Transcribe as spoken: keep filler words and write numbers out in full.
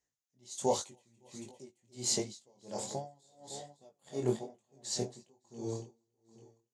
L'histoire que tu, tu étudies, c'est l'histoire de la France. Après, le bon truc, c'est plutôt que